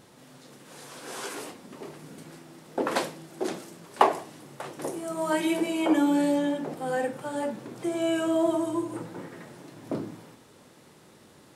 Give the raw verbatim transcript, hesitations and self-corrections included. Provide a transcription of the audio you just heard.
Yo adivino el parpadeo